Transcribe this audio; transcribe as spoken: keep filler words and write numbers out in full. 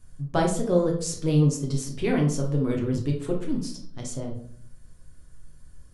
"Bicycle explains the disappearance of the murderer's big footprints," I said.